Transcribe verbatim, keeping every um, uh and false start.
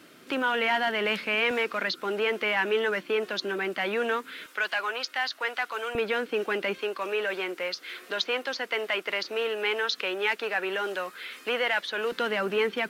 La última oleada del E G M, correspondiente a mil novecientos noventa y uno, Protagonistas cuenta con un millón cincuenta y cinco mil oyentes, doscientos setenta y tres mil menos que Iñaki Gabilondo, líder absoluto de audiencia